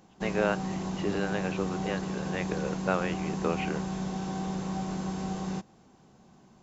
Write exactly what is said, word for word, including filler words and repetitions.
那个其实那个寿司店里的那个三文鱼都是